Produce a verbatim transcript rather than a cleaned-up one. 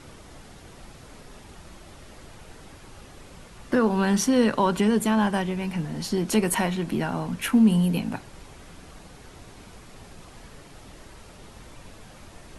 对，我们是，我觉得加拿大这边可能是这个菜是比较出名一点吧。